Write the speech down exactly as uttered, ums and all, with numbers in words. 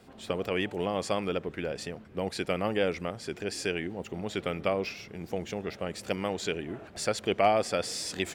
Tu t'en vas travailler pour l'ensemble de la population. Donc, c'est un engagement, c'est très sérieux. En tout cas, moi, c'est une tâche, une fonction que je prends extrêmement au sérieux. Ça se prépare, ça se réfléchit.